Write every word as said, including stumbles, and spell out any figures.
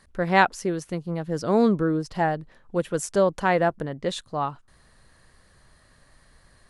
Perhaps he was thinking of his own bruised head, which was still tied up in a dishcloth.